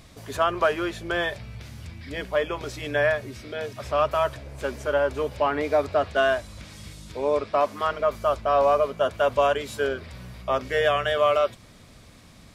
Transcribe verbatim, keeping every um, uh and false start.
किसान भाइयों, इसमें ये फाइलो मशीन है, इसमें सात आठ सेंसर है जो पानी का बताता है और तापमान का बताता है, हवा का बताता है, बारिश, आगे आने वाला